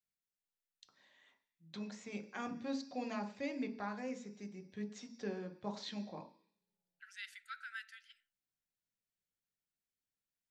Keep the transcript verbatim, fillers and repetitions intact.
Donc c'est un peu ce qu'on a fait, mais pareil, c'était des petites euh, portions, quoi. Vous avez fait quoi comme atelier?